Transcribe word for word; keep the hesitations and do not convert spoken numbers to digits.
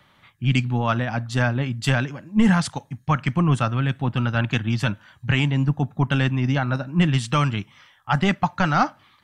ఈడికి పోవాలి, అది చేయాలి, ఇది చేయాలి, ఇవన్నీ రాసుకో. ఇప్పటికిప్పుడు నువ్వు చదవలేకపోతున్న దానికి రీజన్, బ్రెయిన్ ఎందుకు ఒప్పుకుంటలేదు ఇది అన్నదాన్ని లిస్ట్ డౌన్ చేయి. అదే పక్కన